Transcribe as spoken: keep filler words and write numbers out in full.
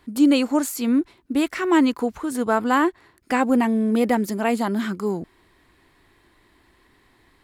दिनै हरसिम बे खामानिखौ फोजोबाब्ला गाबोन आं मेडामजों रायजानो हागौ।